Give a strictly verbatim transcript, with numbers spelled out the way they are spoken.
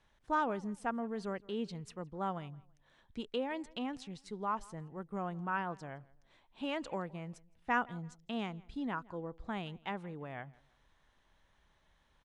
Flowers and summer resort agents were blowing. The errand answers to Lawson were growing milder. Hand organs, fountains, and pinochle were playing everywhere.